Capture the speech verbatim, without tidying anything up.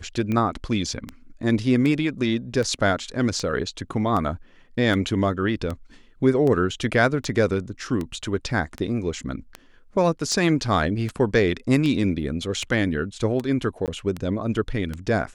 which did not please him, and he immediately dispatched emissaries to Cumana and to Margarita, with orders to gather together the troops to attack the Englishmen, while at the same time he forbade any Indians or Spaniards to hold intercourse with them under pain of death.